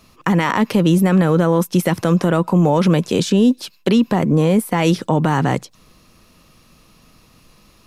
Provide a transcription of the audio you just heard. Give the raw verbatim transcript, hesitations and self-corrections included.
A na aké významné udalosti sa v tomto roku môžeme tešiť, prípadne sa ich obávať?